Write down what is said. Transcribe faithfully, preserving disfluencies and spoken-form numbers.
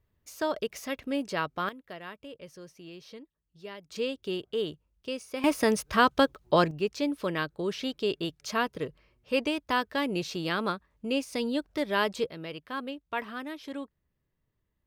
सौ इकसठ में जापान कराटे एसोसिएशन या जे के ए के सह संस्थापक और गिचिन फुनाकोशी के एक छात्र हिदेताका निशियामा ने संयुक्त राज्य अमेरिका में पढ़ाना शुरू किया।